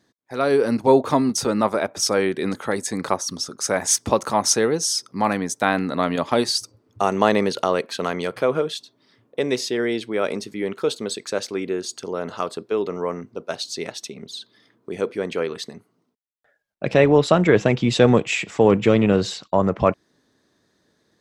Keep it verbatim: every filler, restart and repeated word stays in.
Hello and welcome to another episode in the Creating Customer Success podcast series. My name is Dan and I'm your host. And my name is Alex and I'm your co-host. In this series, we are interviewing customer success leaders to learn how to build and run the best C S teams. We hope you enjoy listening. Okay, well, Sandra, thank you so much for joining us on the podcast.